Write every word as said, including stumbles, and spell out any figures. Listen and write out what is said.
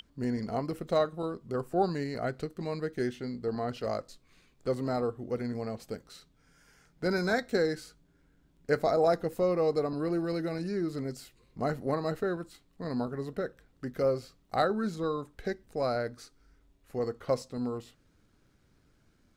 meaning I'm the photographer. They're for me. I took them on vacation. They're my shots. Doesn't matter what anyone else thinks. Then in that case, if I like a photo that I'm really, really going to use and it's my one of my favorites, I'm going to mark it as a pick, because I reserve pick flags for the customers